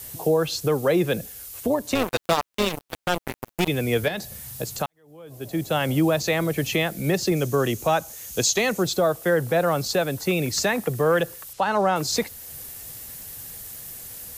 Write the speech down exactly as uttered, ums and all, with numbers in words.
Of course, the Raven. fourteen of the top teams in the country competing in the event. That's Tiger Woods, the two-time U S amateur champ, missing the birdie putt. The Stanford star fared better on seventeen. He sank the bird. Final round six.